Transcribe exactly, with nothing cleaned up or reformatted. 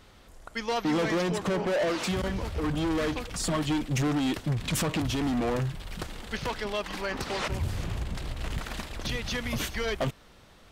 We love you, like Lance Corporal Artyom, or do you like Sergeant Jimmy, fucking Jimmy more? We fucking love you, Lance Corporal. J Jimmy's good. I'm